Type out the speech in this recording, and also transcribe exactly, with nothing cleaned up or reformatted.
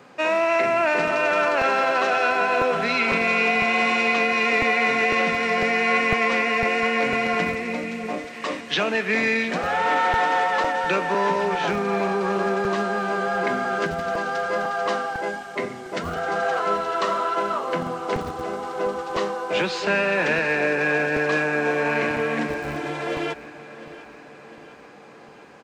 J'en ai vu de beaux jours. Je sais.